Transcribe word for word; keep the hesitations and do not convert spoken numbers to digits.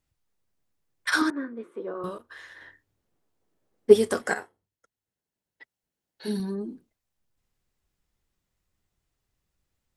そうなんですよ。冬とか。うん。